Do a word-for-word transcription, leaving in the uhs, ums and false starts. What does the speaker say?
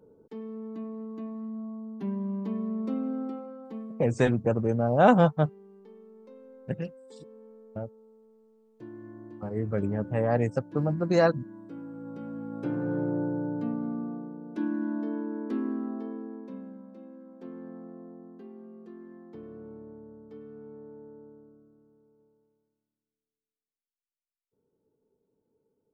ऐसे भी कर देना यार। भाई बढ़िया था यार, ये सब तो मतलब यार।